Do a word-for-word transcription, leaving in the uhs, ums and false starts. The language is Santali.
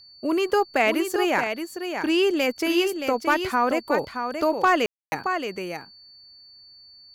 ᱩᱱᱤ ᱫᱚ ᱯᱮᱨᱤᱥ ᱨᱮᱭᱟᱜ ᱯᱨᱤ ᱞᱮᱪᱮᱭᱤᱥ ᱛᱚᱯᱟ ᱴᱷᱟᱶ ᱨᱮᱠᱚ ᱛᱚᱯᱟ ᱞᱮᱫᱮᱭᱟ ᱾